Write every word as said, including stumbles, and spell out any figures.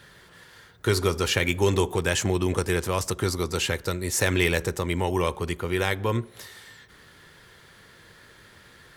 közgazdasági gondolkodásmódunkat, illetve azt a közgazdaságtani szemléletet, ami ma uralkodik a világban.